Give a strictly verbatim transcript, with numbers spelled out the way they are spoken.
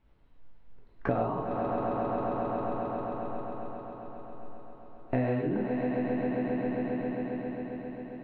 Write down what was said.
K L